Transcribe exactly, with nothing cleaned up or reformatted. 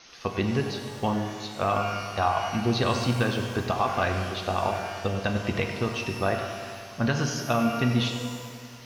verbindet und äh, ja, wo sie auch sieht, welcher Bedarf eigentlich da auch äh, damit gedeckt wird, ein Stück weit. Und das ist, ähm, finde ich,